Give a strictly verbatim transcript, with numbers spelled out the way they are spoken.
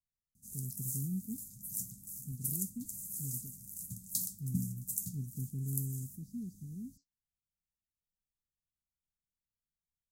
Puede ser blanco, rojo y el verde. Eh, y el pozole, pues sí, es maíz.